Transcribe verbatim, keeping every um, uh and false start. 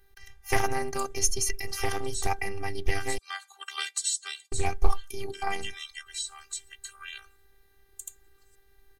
Fernando estis enfermita en malibere la por iu ajn.